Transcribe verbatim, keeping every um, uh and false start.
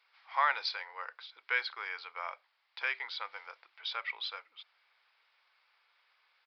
harnessing works. It basically is about taking something that the perceptual